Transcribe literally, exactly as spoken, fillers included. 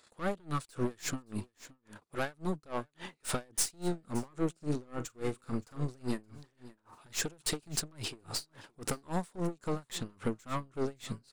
quite enough to reassure me, but I have no doubt if I had seen a moderately large wave come tumbling in, I should have taken to my heels, with an awful recollection of her drowned relations,